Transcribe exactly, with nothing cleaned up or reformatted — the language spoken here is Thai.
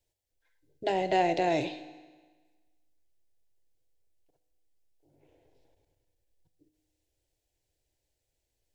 ได้ได้ได้